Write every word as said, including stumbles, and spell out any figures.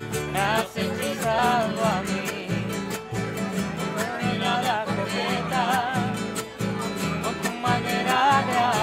nafsi salvo a mí. No hay nada que pierda con tu manera de